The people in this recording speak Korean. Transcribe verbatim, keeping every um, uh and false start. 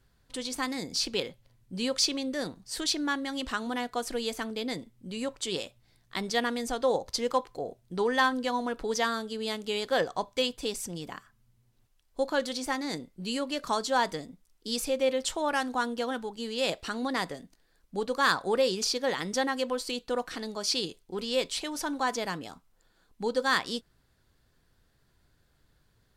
주지사는 십일 뉴욕 시민 등 수십만 명이 방문할 것으로 예상되는 뉴욕주의 안전하면서도 즐겁고 놀라운 경험을 보장하기 위한 계획을 업데이트했습니다. 호컬 주지사는 뉴욕에 거주하든 이 세대를 초월한 광경을 보기 위해 방문하든 모두가 올해 일식을 안전하게 볼 수 있도록 하는 것이 우리의 최우선 과제라며 모두가 이